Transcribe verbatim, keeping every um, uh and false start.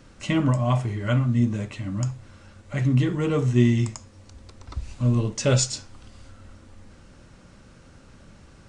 camera off of here. I don't need that camera. I can get rid of the my little test